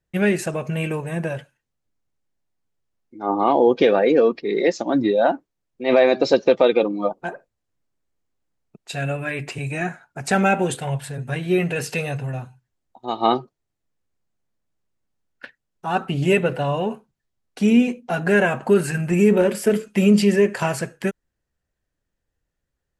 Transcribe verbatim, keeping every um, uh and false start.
नहीं भाई, सब अपने ही लोग हैं इधर। हाँ हाँ, ओके भाई, ओके, समझ गया। नहीं भाई, मैं तो सच प्रेफर करूंगा। अ- चलो भाई ठीक है। अच्छा, मैं पूछता हूँ आपसे भाई, ये इंटरेस्टिंग है थोड़ा। हाँ हाँ। आप ये बताओ कि अगर आपको जिंदगी भर सिर्फ तीन चीजें खा सकते हो।